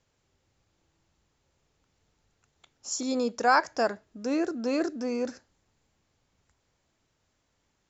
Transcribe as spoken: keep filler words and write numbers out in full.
синий трактор дыр дыр дыр